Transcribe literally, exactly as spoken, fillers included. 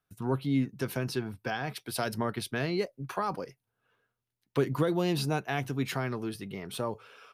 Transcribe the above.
rookie defensive backs besides Marcus May? Yeah, probably. But Greg Williams is not actively trying to lose the game. So